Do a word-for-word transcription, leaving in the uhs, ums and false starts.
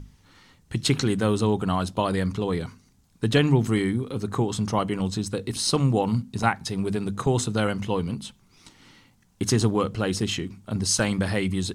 particularly those organised by the employer. The general view of the courts and tribunals is that if someone is acting within the course of their employment, it is a workplace issue and the same behaviours